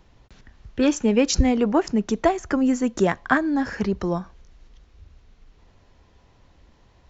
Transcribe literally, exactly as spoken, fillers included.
песня вечная любовь на китайском языке анна хрипло